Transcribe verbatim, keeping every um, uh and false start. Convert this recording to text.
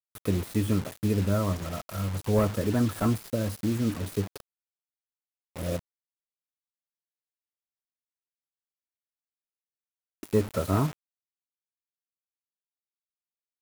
في السيزون الأخير ده ولا لأ، بس هو تقريبا خمسة سيزون أو ستة. ستة صح؟